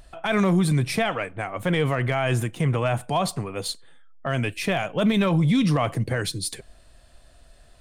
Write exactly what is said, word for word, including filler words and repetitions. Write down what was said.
I don't know who's in the chat right now. If any of our guys that came to Laugh Boston with us are in the chat, let me know who you draw comparisons to.